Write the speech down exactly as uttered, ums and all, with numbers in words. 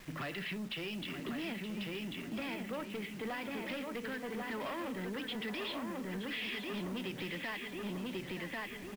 Quite a few changes. Quite yes. a few changes. Dad bought this delightful place because it was so old and rich in tradition, and we immediately decided, immediately decided.